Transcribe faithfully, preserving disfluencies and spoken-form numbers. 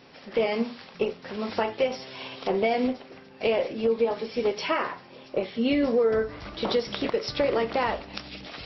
then it can look like this, and then it, you'll be able to see the tap. If you were to just keep it straight like that,